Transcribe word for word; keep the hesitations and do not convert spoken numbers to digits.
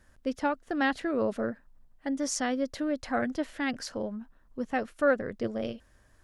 They talked the matter over and decided to return to Frank's home without further delay.